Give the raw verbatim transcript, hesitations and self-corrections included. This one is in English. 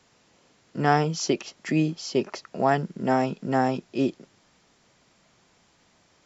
nine six three six one nine nine eight